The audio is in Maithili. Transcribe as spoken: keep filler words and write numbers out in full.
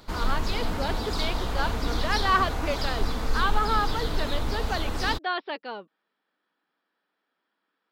अहाँके स्वस्थ देख कऽ हमरा राहत भेटल। आब अहाँ अपन सेमेस्टर परीक्षा दऽ सकब।